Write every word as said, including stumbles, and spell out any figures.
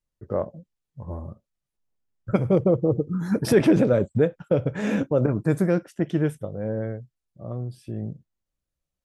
とか、はい、宗教じゃないですね。まあでも哲学的ですかね。安心。